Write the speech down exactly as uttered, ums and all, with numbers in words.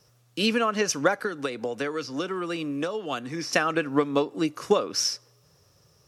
Even on his record label, there was literally no one who sounded remotely close.